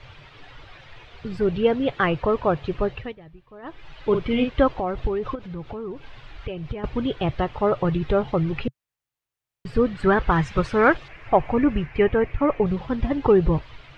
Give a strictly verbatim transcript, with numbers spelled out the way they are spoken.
যদি আমি আয়কৰ কৰ্তৃপক্ষই দাবী কৰা অতিৰিক্ত কৰ পৰিশোধ নকৰোঁ তেন্তে আপুনি এটা কৰ অডিটৰ সন্মুখীন য'ত যোৱা পাঁচ বছৰৰ সকলো বিত্তীয় তথ্যৰ অনুসন্ধান কৰিব।